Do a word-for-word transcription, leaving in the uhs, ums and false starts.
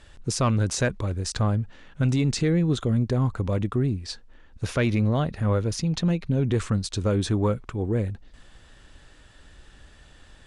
The sun had set by this time, and the interior was growing darker by degrees. The fading light, however, seemed to make no difference to those who worked or read.